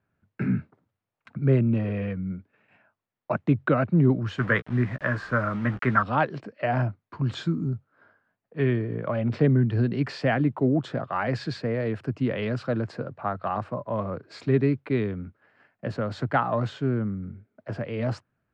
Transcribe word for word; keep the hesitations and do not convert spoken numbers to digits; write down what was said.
Men, øh, og det gør den jo usædvanligt. Altså, men generelt er politiet øh, og anklagemyndigheden ikke særlig gode til at rejse sager efter de æresrelaterede paragrafer, og slet ikke, øh, altså sågar også øh, altså æres